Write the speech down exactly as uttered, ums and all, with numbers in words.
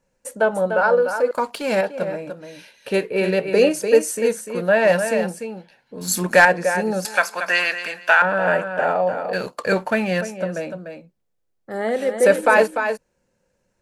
Esse da mandala eu sei qual que é também, que ele é bem específico, né? Assim, os lugarzinhos para poder pintar e tal. Eu, eu conheço também. Você faz, faz